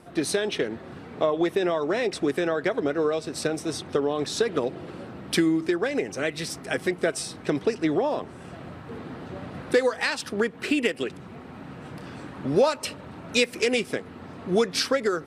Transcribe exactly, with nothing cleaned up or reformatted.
dissension uh, within our ranks, within our government, or else it sends this, the wrong signal to the Iranians. And I just, I think that's completely wrong. They were asked repeatedly, what, if anything, would trigger